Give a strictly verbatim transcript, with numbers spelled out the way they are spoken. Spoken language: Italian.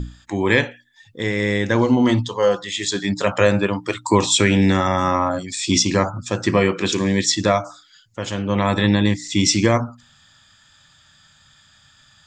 pure. E da quel momento poi ho deciso di intraprendere un percorso in, eh, in fisica. Infatti poi ho preso l'università facendo una triennale in fisica.